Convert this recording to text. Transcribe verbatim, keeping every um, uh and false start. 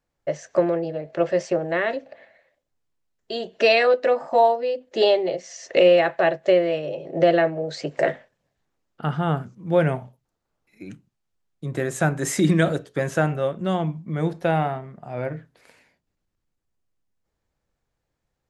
Es como nivel profesional. ¿Y qué otro hobby tienes eh, aparte de, de la música? Ajá, bueno, eh, interesante, sí, no, pensando, no, me gusta, a ver,